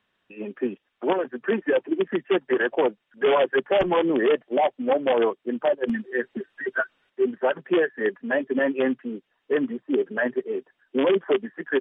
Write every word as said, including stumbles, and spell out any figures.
in peace. Because the previously, if you check the records, there was a time when we had last Momoyo in Parliament as the Speaker, and ZANU-P F had ninety-nine M P, M D C had ninety-eight. We went for the secret